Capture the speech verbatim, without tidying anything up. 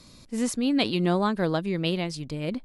Does this mean that you no longer love your mate as you did?